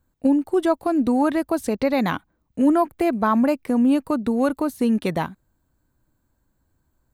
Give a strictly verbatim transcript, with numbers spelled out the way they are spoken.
ᱩᱱᱠᱩ ᱡᱚᱠᱷᱚᱱ ᱫᱩᱣᱟᱹᱨ ᱨᱮᱠᱚ ᱥᱮᱴᱮᱨ ᱮᱱᱟ, ᱩᱱ ᱚᱠᱛᱮ ᱵᱟᱸᱵᱽᱲᱮ ᱠᱟᱹᱢᱤᱭᱟᱹ ᱠᱚ ᱫᱩᱣᱟᱹᱨ ᱠᱚ ᱥᱤᱧ ᱠᱮᱫᱟ ᱾